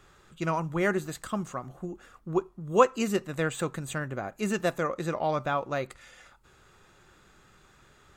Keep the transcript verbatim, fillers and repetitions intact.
you know, and where does this come from? Who, wh- what is it that they're so concerned about? Is it that they're, is it all about like